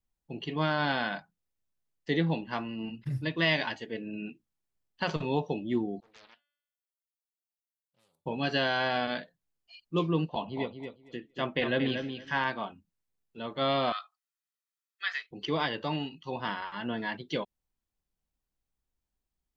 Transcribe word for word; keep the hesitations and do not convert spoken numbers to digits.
ผมคิดว่าสิ่งที่ผมทำแรกๆอาจจะเป็นถ้าสมมติว่าผมอยู่ผมอาจจะรวบรวมของที่แบบจะจำเป็นแล้วมีแล้วมีค่าก่อนแล้วก็ไม่สิผมคิดว่าอาจจะต้องโทรหาหน่วยงานที่เกี่ยว